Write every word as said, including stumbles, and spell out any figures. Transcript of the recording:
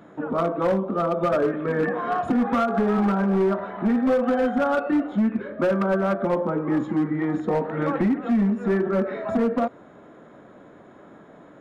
Pas qu'on travaille, mais c'est pas des manières, ni de mauvaises habitudes. Même à la campagne, mes souliers sont le bitume, c'est vrai, c'est pas.